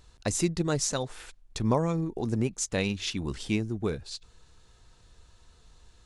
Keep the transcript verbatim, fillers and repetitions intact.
I said to myself, tomorrow or the next day she will hear the worst.